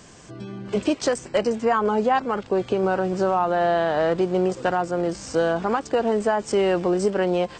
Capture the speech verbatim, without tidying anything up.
Під час різдвяного ярмарку, який ми організували рідне місто разом із громадською організацією, були зібрані